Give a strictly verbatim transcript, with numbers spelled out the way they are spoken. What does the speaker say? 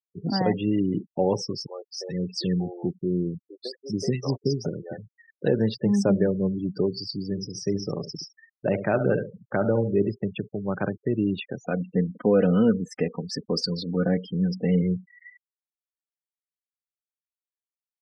Só é. de ossos, tem tipo duzentos e seis anos, né? Daí a gente tem que saber o nome de todos os duzentos e seis ossos. Daí cada, cada um deles tem tipo uma característica, sabe? Tem forames, que é como se fossem uns buraquinhos, tem